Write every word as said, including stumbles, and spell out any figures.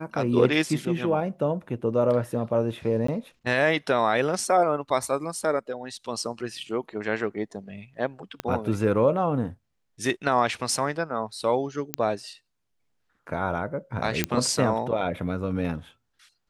Caraca, e é Adorei esse difícil jogo, enjoar irmão. então, porque toda hora vai ser uma parada diferente. É, então, aí lançaram, ano passado lançaram até uma expansão pra esse jogo, que eu já joguei também. É muito Ah, bom, tu velho. zerou não, né? Ze- Não, a expansão ainda não, só o jogo base. Caraca, A cara. E quanto tempo tu expansão, acha, mais ou menos?